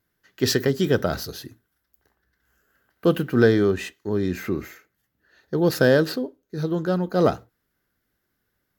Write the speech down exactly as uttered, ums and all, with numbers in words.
και σε κακή κατάσταση. Τότε του λέει ο, ο Ιησούς, εγώ θα έλθω και θα τον κάνω καλά.